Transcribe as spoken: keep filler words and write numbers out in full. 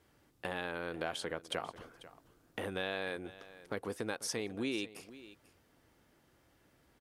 and Ashley got the job. And then, like, within that same week,